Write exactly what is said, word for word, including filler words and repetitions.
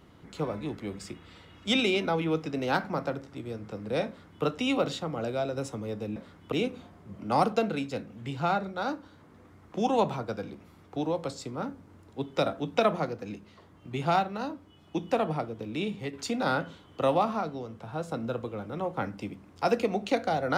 ಮುಖ್ಯವಾಗಿ ಉಪಯೋಗಿಸಿ. ಇಲ್ಲಿ ನಾವು ಇವತ್ತಿನ ಯಾಕೆ ಮಾತಾಡ್ತಿದ್ದೀವಿ ಅಂತಂದರೆ, ಪ್ರತಿ ವರ್ಷ ಮಳೆಗಾಲದ ಸಮಯದಲ್ಲಿ ಪ್ರತಿ ನಾರ್ದರ್ನ್ ರೀಜನ್, ಬಿಹಾರ್ನ ಪೂರ್ವ ಭಾಗದಲ್ಲಿ, ಪೂರ್ವ ಪಶ್ಚಿಮ ಉತ್ತರ ಉತ್ತರ ಭಾಗದಲ್ಲಿ, ಬಿಹಾರ್ನ ಉತ್ತರ ಭಾಗದಲ್ಲಿ ಹೆಚ್ಚಿನ ಪ್ರವಾಹ ಆಗುವಂತಹ ಸಂದರ್ಭಗಳನ್ನು ನಾವು ಕಾಣ್ತೀವಿ. ಅದಕ್ಕೆ ಮುಖ್ಯ ಕಾರಣ